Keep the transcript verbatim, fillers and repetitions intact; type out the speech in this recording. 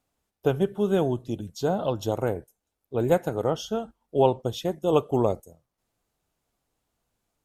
També podeu utilitzar el jarret, la llata grossa o el peixet de la culata.